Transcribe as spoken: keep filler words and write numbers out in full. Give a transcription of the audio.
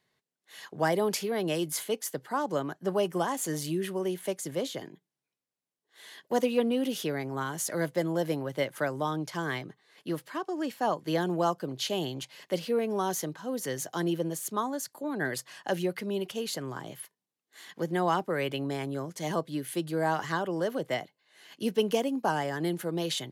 Why don't hearing aids fix the problem the way glasses usually fix vision? Whether you're new to hearing loss or have been living with it for a long time, you've probably felt the unwelcome change that hearing loss imposes on even the smallest corners of your communication life. With no operating manual to help you figure out how to live with it, you've been getting by on information